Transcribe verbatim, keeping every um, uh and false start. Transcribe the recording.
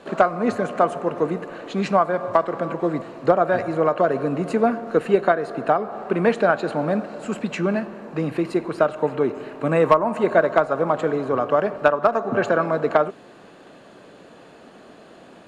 Spitalul nu este un spital suport COVID și nici nu avea paturi pentru COVID. Doar avea izolatoare. Gândiți-vă că fiecare spital primește în acest moment suspiciune de infecție cu SARS-CoV doi. Până evaluăm fiecare caz, avem acele izolatoare, dar odată cu creșterea numărului de cazuri,